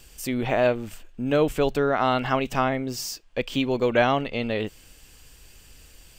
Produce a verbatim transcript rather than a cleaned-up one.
to have no filter on how many times a key will go down in a